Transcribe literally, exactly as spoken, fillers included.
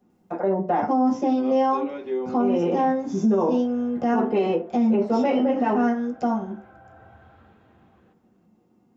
a preguntar. José León, Constance, eh, no, porque eso me, me causa